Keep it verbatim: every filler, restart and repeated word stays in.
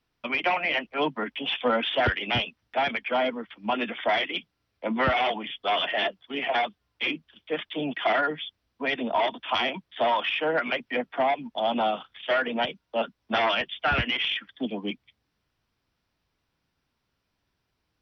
We don't need an Uber just for a Saturday night. I'm a driver from Monday to Friday, and we're always well ahead. We have eight to fifteen cars waiting all the time. So sure, it might be a problem on a Saturday night, but no, it's not an issue through the week.